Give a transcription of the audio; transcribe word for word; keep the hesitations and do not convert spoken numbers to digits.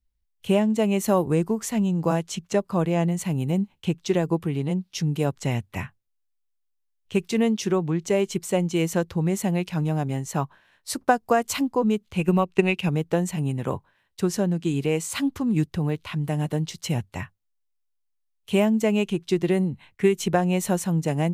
개항장에서 외국 상인과 직접 거래하는 상인은 객주라고 불리는 중개업자였다. 객주는 주로 물자의 집산지에서 도매상을 경영하면서 숙박과 창고 및 대금업 등을 겸했던 상인으로 조선 후기 이래 상품 유통을 담당하던 주체였다. 개항장의 객주들은 그 지방에서 성장한